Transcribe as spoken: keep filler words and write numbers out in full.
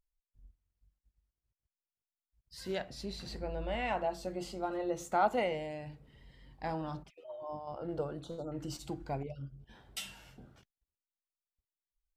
Sì, eh, sì, sì, secondo me adesso che si va nell'estate è un ottimo dolce, non ti stucca via.